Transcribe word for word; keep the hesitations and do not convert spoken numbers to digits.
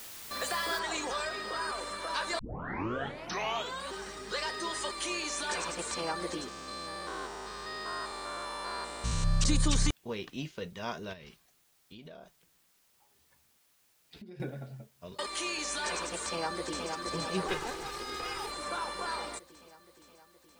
Wait, E for dot like E dot? Oh.